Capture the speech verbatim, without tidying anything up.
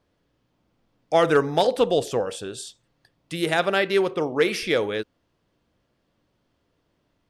Are there multiple sources? Do you have an idea what the ratio is?